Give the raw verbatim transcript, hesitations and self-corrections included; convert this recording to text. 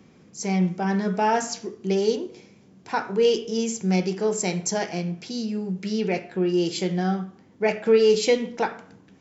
Saint Barnabas Lane Parkway East Medical Centre and P U B Recreational Recreation Club